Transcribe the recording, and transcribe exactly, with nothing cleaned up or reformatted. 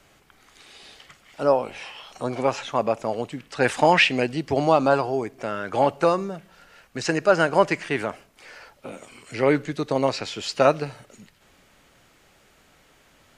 Alors, dans une conversation à Bertrand Rontu très franche, il m'a dit « Pour moi, Malraux est un grand homme, mais ce n'est pas un grand écrivain. Euh, » J'aurais eu plutôt tendance à ce stade